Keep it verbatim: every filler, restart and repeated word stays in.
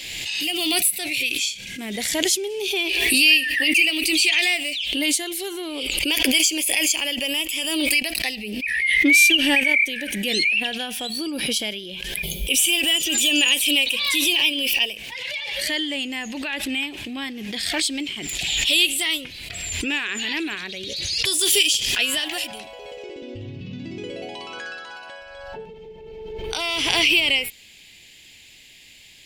لا ما تصطبحيش. ما دخلش مني هيك. يي وانت لما تمشي على ذا. ليش الفضول؟ ما قدرش ما اسالش على البنات، هذا من طيبة قلبي. مش شو هذا طيبة قلب، هذا فضول وحشرية. ارسل البنات متجمعات هناك، تيجي نعين ويف عليه. خلينا بقعتنا وما نتدخلش من حد. هيك زعيم. ما أنا ما علي. توظفيش، عايزة الوحدة. آه آه يا راس.